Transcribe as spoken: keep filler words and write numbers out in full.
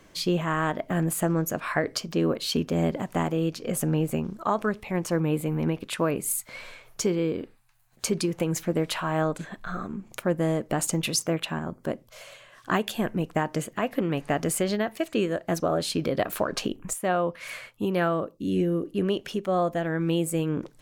she had and the semblance of heart to do what she did at that age is amazing. All birth parents are amazing. They make a choice to to do things for their child, um, for the best interest of their child. But I can't make that, de- I couldn't make that decision at fifty as well as she did at fourteen. So, you know, you, you meet people that are amazing